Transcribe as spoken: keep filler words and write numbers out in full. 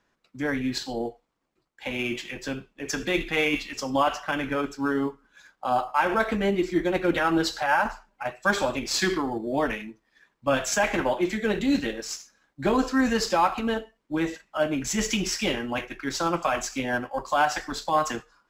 very useful page. It's a it's a big page. It's a lot to kind of go through. Uh, I recommend if you're going to go down this path, I, first of all, I think it's super rewarding, but second of all, if you're going to do this, go through this document with an existing skin, like the personified skin or classic responsive,